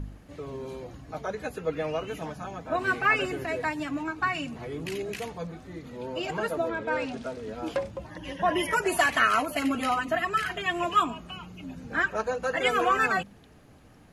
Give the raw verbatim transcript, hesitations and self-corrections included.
Tuh, nah tadi kan sebagian warga sama-sama tadi. Mau ngapain? Saya tanya, mau ngapain? Nah ini, ini kan pabrik Vigo. Iya, terus mau ngapain? Kok bisa, bisa tahu saya mau diwawancara? Emang ada yang ngomong? Hah? Nah, kan ada yang ngomong apa?